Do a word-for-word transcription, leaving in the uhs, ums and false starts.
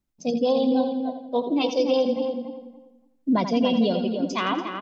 Chơi game. Tôi cũng hay chơi game. Mà chơi game nhiều thì cũng chán.